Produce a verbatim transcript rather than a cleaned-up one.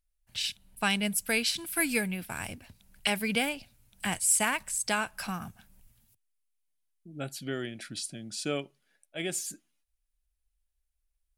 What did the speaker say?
Find inspiration for your new vibe every day at sax dot com. That's very interesting. So I guess